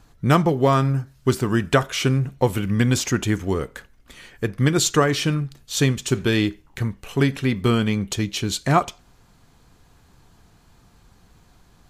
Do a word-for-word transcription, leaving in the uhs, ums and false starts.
Number one was the reduction of administrative work. Administration seems to be completely burning teachers out.